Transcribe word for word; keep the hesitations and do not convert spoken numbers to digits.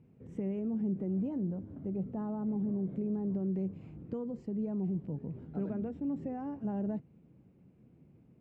Cedemos entendiendo de que estábamos en un clima en donde todos cedíamos un poco. Pero cuando eso no se da, la verdad es que